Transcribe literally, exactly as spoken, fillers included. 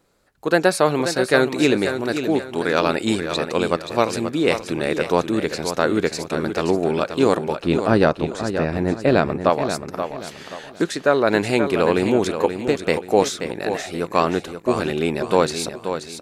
Kuten tässä ohjelmassa on käynyt ilmi, monet kulttuurialan ihmiset olivat varsin viehtyneitä tuhatyhdeksänsataayhdeksänkymmentäluvulla Iorbockin ajatuksista ja hänen elämäntavastaan. Yksi tällainen henkilö oli muusikko Pepe Kosminen, joka on nyt puhelinlinjan toisessa.